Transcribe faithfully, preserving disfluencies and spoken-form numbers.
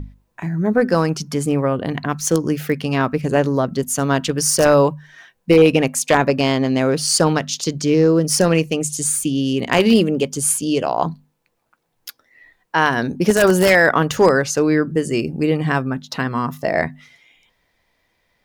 I remember going to Disney World and absolutely freaking out because I loved it so much. It was so big and extravagant, and there was so much to do and so many things to see. I didn't even get to see it all um, because I was there on tour, so we were busy. We didn't have much time off there.